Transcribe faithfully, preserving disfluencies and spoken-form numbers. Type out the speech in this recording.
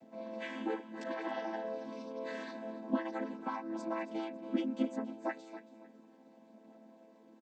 Wanna go to the farmer's market, we can get something fresh.